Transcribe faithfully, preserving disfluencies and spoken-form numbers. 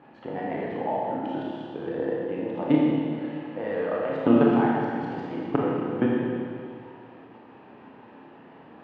skal have dato opfyldes øh, inden for E U. Øh, og der stod der faktisk, at det skal ske på den måde.